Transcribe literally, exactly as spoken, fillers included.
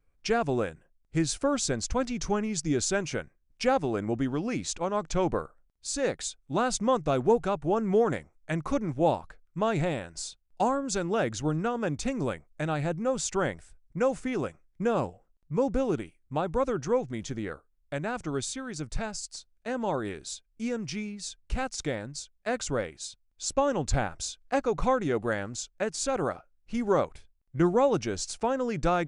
Javelin. His first since twenty twenty's The Ascension, Javelin will be released on October sixth. Last month I woke up one morning and couldn't walk. My hands, arms and legs were numb and tingling, and I had no strength, no feeling, no mobility. My brother drove me to the E R, and after a series of tests, M R Is, E M Gs, CAT scans, X-rays, spinal taps, echocardiograms, et cetera, he wrote, neurologists finally diagnosed